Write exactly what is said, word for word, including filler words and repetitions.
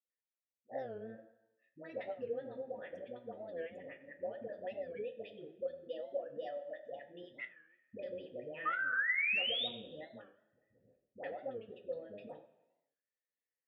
เออ ไม่ แต่คิดว่าน้องคงอาจจะชอบน้องเลยขนาดนั้น เพราะว่าเธอไม่ เธอไม่ได้ไปอยู่คนเดียว โดดเดี่ยวเหมือนแบบนี้นะ เธอไปอยู่กับญาติ เขาก็ต้องมีแล้วเปล่า แต่ว่ามันมีกี่ตัว มี สอง